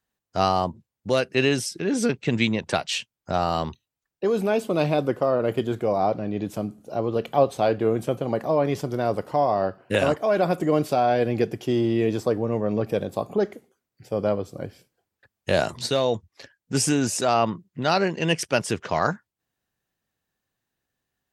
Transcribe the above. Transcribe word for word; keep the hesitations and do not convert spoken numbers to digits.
Um, but it is it is a convenient touch. Um, it was nice when I had the car and I could just go out and I needed some. I was like outside doing something. I'm like, oh, I need something out of the car. Yeah. I'm like, oh, I don't have to go inside and get the key. I just like went over and looked at it. It's all click. So that was nice. Yeah. So this is um, not an inexpensive car.